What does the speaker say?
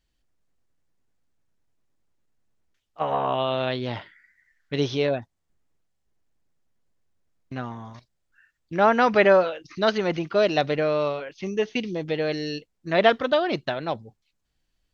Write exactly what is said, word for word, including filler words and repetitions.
Oh, ya. Me dije, "Bueno, no. No, no, pero no si me tincó verla, pero sin decirme, pero el no era el protagonista, ¿o no, po?